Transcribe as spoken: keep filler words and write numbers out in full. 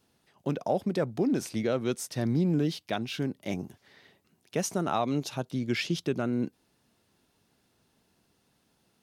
Und auch mit der Bundesliga wird es terminlich ganz schön eng. Gestern Abend hat die Geschichte dann